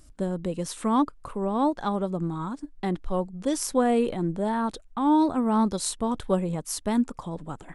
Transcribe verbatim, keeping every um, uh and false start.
The biggest frog crawled out of the mud and poked this way and that all around the spot where he had spent the cold weather.